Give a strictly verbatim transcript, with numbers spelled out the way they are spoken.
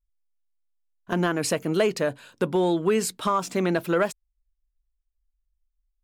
A nanosecond later, the ball whizzed past him in a fluorescent